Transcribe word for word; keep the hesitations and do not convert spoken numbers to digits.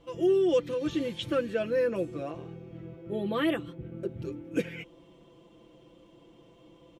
王を倒しに来たんじゃねえのか。お前ら。えっと